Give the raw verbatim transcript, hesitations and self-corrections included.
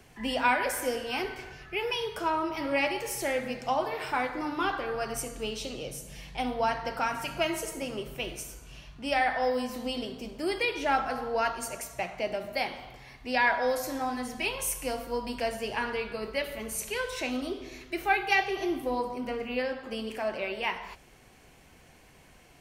They are resilient, remain calm, and ready to serve with all their heart no matter what the situation is and what the consequences they may face. They are always willing to do their job as what is expected of them. They are also known as being skillful because they undergo different skill training before getting involved in the real clinical area.